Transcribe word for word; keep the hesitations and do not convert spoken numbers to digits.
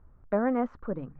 Baroness Pudding.